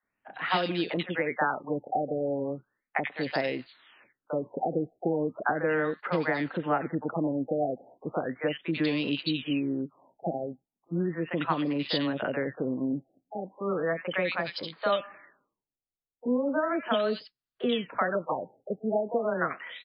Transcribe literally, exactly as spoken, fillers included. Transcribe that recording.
how do you integrate that with other exercise, like other sports, other programs? Because a lot of people come in and say, like, we can't just be doing A T G, can I use this in combination with other things? Absolutely, that's a great question. So, moving our toes is part of life. If you like it or not.